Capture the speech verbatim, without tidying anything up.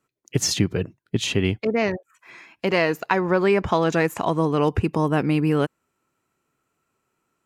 it's stupid. It's shitty. It is. It is. I really apologize to all the little people that maybe listen.